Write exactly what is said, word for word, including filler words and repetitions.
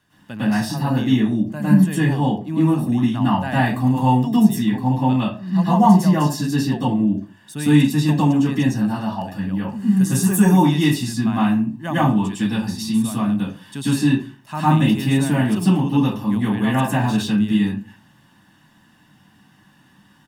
本来是他的猎物，但最后因为狐狸脑袋空空，肚子也空空了，他忘记要吃这些动物，所以这些动物就变成他的好朋友。可是最后一页其实蛮让我觉得很心酸的，就是他每天虽然有这么多的朋友围绕在他的身边，